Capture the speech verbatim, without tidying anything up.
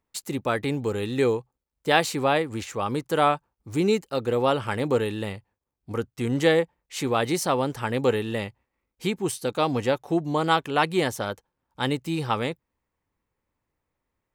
त्रिपाटीन बरयल्ल्यो, त्या शिवाय विश्वामित्रा विनीत अग्रवाल हाणें बरयल्लें, मृत्युंजय शिवाजी सावंत हाणें बरयल्लें हीं पुस्तकां म्हज्या खूब मनाक लागीं आसात आनी तीं हांवें